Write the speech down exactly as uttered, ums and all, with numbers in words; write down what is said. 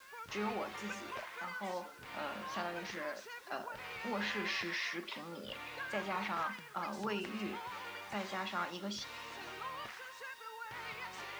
只有我自己，然后呃，相当于是呃卧室是十平米，再加上呃卫浴，再加上一个